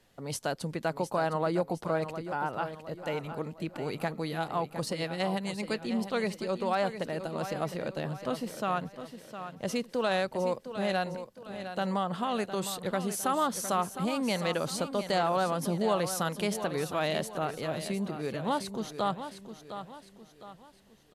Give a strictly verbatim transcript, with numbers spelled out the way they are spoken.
mistä, että sun pitää koko ajan olla joku projekti päällä, ettei niin kuin tipu ikään kuin jää aukko C V:hen. Ja niin kuin, että ihmiset oikeasti joutuu ajattelemaan tällaisia asioita ihan tosissaan. Ja sitten tulee joku meidän tämän maan hallitus, joka siis samassa hengenvedossa toteaa olevansa huolissaan kestävyysvajeesta ja syntyvyyden laskusta.